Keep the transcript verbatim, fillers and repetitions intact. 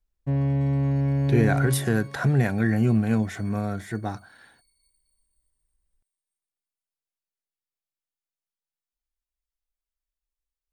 对呀，而且他们两个人又没有什么，是吧？